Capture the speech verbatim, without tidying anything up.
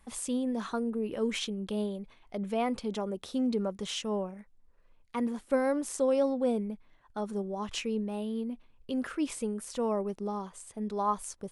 hath seen the hungry ocean gain advantage on the kingdom of the shore, and the firm soil win of the watery main increasing store with loss and loss with